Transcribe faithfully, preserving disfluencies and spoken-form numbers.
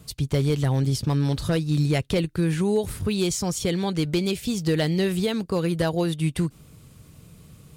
Hospitalier de l'arrondissement de Montreuil il y a quelques jours, fruit essentiellement des bénéfices de la neuvième corrida rose du Touquet.